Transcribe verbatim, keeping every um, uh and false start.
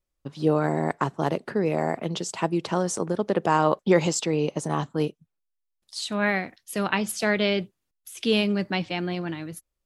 of your athletic career and just have you tell us a little bit about your history as an athlete. Sure. So I started skiing with my family when I was